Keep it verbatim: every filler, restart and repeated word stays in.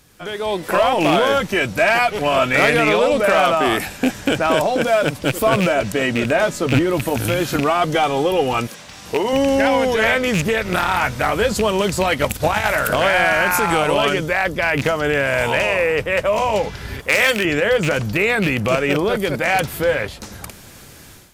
Big old crappie. Oh, look at that one, Andy. I got a little crappie. Now hold that, thumb that baby. That's a beautiful fish, and Rob got a little one. Ooh, Andy's getting hot. Now this one looks like a platter. Oh yeah, that's a good one. Look at that guy coming in. Oh. Hey, hey, oh, Andy, there's a dandy, buddy. Look at that fish.